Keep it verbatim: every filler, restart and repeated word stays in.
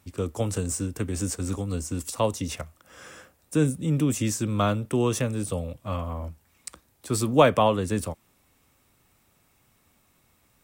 一个工程师，特别是程式工程师超级强。这印度其实蛮多像这种呃，就是外包的这种